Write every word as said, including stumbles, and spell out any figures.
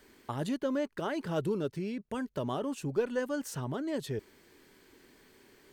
આજે તમે કાંઈ ખાધું નથી પણ તમારું સુગર લેવલ સામાન્ય છે!